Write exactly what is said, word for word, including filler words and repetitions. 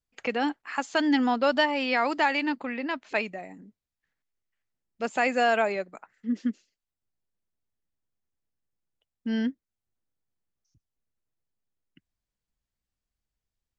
كده حاسة ان الموضوع ده هيعود علينا كلنا بفايدة يعني. بس عايزة رأيك بقى. مم.